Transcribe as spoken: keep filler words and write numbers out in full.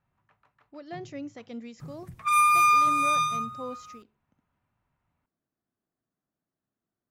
Woodlands Ring Secondary School, Teck Lim Road and Toh Street.